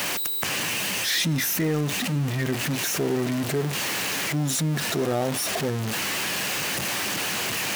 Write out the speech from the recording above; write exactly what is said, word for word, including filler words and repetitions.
She failed in her bid for leader, losing to Ralph Klein.